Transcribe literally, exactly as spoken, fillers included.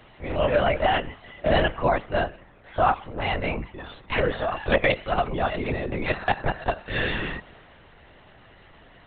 a little bit like that. And then, of course, the soft landing. Yes, very soft. Very soft, yucky landing.